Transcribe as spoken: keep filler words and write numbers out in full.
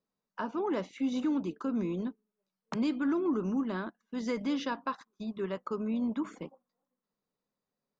Avant la fusion des communes, Néblon-le-Moulin faisait déjà partie de la commune d'Ouffet.